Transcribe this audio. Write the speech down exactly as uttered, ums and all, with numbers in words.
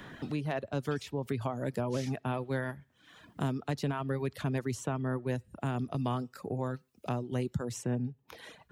We had a virtual Vihara going uh, where um, Ajahn Amaro would come every summer with um, a monk or a lay person.